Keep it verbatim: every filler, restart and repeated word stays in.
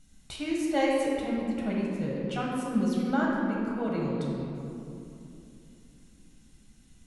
Tuesday, September the twenty-third, Johnson was remarkably cordial to me.